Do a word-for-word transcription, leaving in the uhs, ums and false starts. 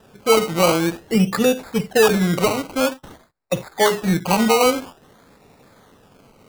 Fourth row, include supporting roster, escorting convoys.